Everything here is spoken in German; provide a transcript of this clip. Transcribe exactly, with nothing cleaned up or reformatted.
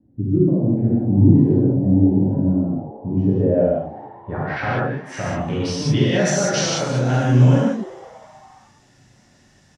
Super-Nische, nämlich einer Nische der ja, Schallzahnbürsten, die erste geschafft hat in einem neuen